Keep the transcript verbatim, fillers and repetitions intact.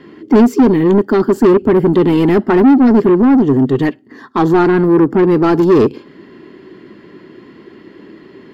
தேசிய நலனுக்காக செயல்படுகின்றன என பழமைவாதிகள் வாதிடுகின்றனர். அவ்வாறான ஒரு பழமைவாதியே